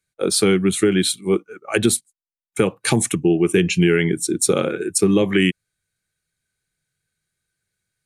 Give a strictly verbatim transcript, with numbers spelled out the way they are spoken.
Uh, so it was really, I just felt comfortable with engineering. It's it's a it's a lovely